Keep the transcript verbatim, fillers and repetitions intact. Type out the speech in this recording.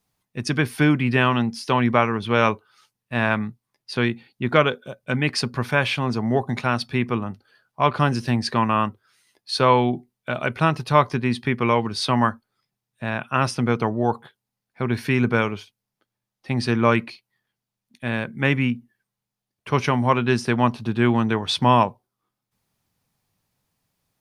it's a bit foodie down in Stoneybatter as well. Um, so you, you've got a, a mix of professionals and working class people and all kinds of things going on. So uh, I plan to talk to these people over the summer, uh, ask them about their work, how they feel about it, things they like, uh, maybe touch on what it is they wanted to do when they were small.